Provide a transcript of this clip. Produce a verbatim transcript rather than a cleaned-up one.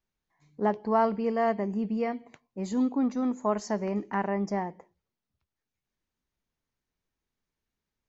L'actual vila de Llívia és un conjunt força ben arranjat.